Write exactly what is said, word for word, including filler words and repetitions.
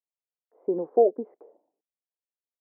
xenofobisk